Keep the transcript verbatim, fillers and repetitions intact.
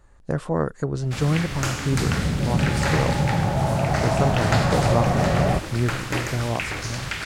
Therefore, it was enjoined upon the Hebrews to walk in skill, but sometimes spoke roughly, musically to Hellespont.